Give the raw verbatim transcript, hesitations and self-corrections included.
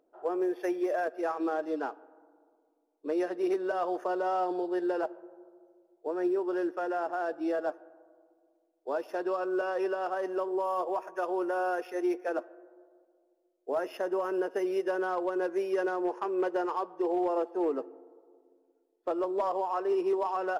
ومن سيئات أعمالنا، من يهده الله فلا مضل له ومن يضلل فلا هادي له، وأشهد أن لا إله إلا الله وحده لا شريك له، وأشهد أن سيدنا ونبينا محمدا عبده ورسوله، صلى الله عليه وعلى